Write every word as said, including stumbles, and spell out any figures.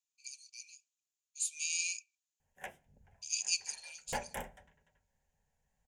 उसमें एक